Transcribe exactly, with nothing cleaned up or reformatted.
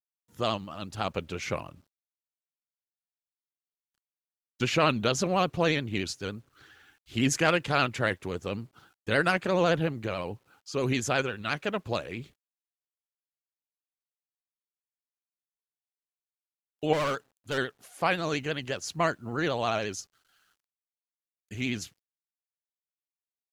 thumb on top of Deshaun. Deshaun doesn't want to play in Houston. He's got a contract with them. They're not going to let him go. So he's either not going to play or they're finally going to get smart and realize he's